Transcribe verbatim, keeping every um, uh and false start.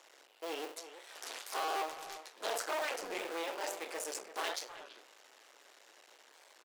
eight. Uh, let's go into the real list because there's a bunch of them.